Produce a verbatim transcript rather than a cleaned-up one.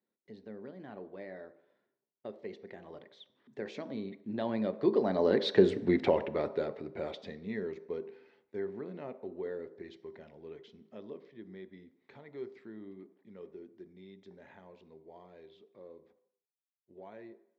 is they're really not aware of Facebook analytics. They're certainly knowing of Google Analytics because we've talked about that for the past ten years, but they're really not aware of Facebook Analytics. And I'd love for you to maybe kind of go through, you know, the, the needs and the hows and the whys of why